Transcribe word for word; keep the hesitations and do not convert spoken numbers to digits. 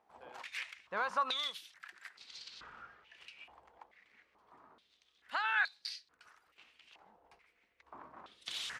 There is on the roof! Park!